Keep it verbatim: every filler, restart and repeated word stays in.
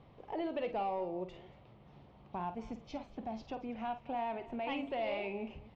A little bit of gold. Wow, this is just the best job you have, Claire. It's amazing.